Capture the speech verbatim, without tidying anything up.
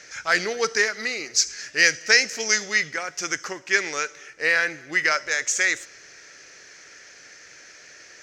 I know what that means. And thankfully, we got to the Cook Inlet and we got back safe.